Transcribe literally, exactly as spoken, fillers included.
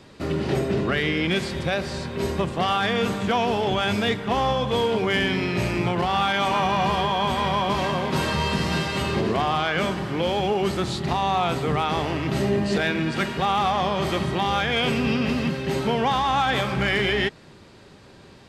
Rain is Tess, the fire's Joe, and they call the wind Mariah. Mariah blows the stars around, sends the clouds a-flying. Mariah makes